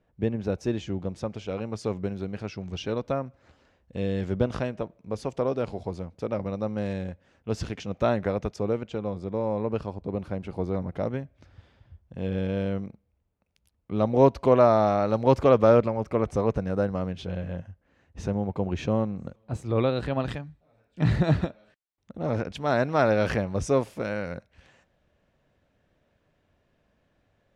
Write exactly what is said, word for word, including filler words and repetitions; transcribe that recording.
בין אם זה אצילי שהוא גם שם את השערים בסוף, בין אם זה מיכה שהוא מבשל אותם, ובן חיים, בסוף אתה לא יודע איך הוא חוזר. בסדר, הבן אדם לא שיחק שנתיים, קרא את הצולבת שלו, זה לא, לא בהכרח אותו בן חיים שחוזר למכבי. למרות כל ה, למרות כל הבעיות, למרות כל הצרות, אני עדיין מאמין שיסיימו מקום ראשון. אז לא לרחם עליכם? תשמע, אין מה לרחם. בסוף...